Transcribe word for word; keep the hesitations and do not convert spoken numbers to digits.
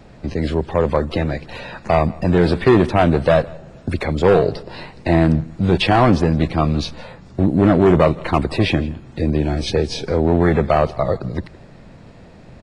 Things were part of our gimmick. Um, and there's a period of time that that becomes old. And the challenge then becomes, we're not worried about competition in the United States. Uh, we're worried about our, the